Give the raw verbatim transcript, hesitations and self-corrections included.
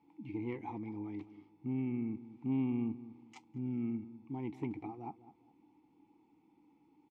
You can hear it humming away. Hmm, hmm, hmm. Might need to think about that.